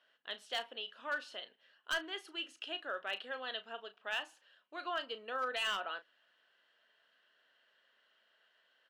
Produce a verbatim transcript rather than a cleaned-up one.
I'm Stephanie Carson. On this week's Kicker by Carolina Public Press, we're going to nerd out on